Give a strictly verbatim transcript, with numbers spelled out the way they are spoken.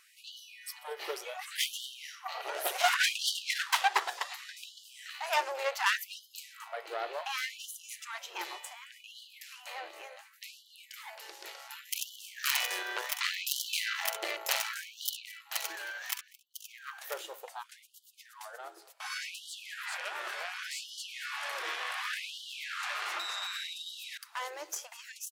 President. I have Aaliyah Jasmine. Mike Gradwell. And this is George Hamilton. Special photography. Argonauts. I'm a T V host.